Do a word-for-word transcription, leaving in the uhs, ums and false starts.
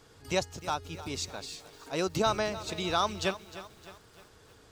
व्यस्तता की पेशकश। अयोध्या में श्री राम जन्म